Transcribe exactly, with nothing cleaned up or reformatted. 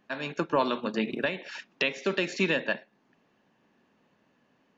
तो प्रॉब्लम हो जाएगी, राइट। टेक्स्ट तो टेक्स्ट ही रहता है,